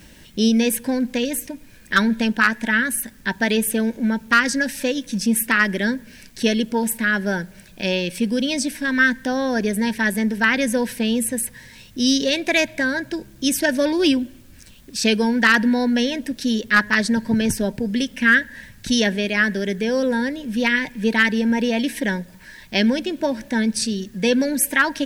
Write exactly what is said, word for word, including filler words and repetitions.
E nesse contexto, há um tempo atrás, apareceu uma página fake de Instagram que ele postava é, figurinhas difamatórias, né, fazendo várias ofensas. E, entretanto, isso evoluiu. Chegou um dado momento que a página começou a publicar que a vereadora Deolane via, viraria Marielle Franco. É muito importante demonstrar o que